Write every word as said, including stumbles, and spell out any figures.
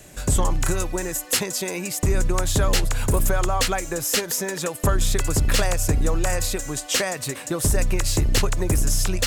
So I'm good when it's tension, he still doing shows, but fell off like the Simpsons. Your first shit was classic, your last shit was tragic. Your second shit put niggas to sleep